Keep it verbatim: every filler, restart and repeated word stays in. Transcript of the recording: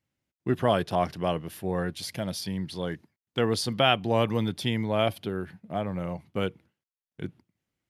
We probably talked about it before. It just kind of seems like there was some bad blood when the team left, or I don't know, but it